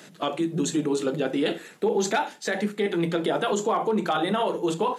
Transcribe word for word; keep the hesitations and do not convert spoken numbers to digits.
आपकी दूसरी डोज लग जाती है तो उसका सर्टिफिकेट निकल के आता है, उसको आपको निकाल लेना और उसको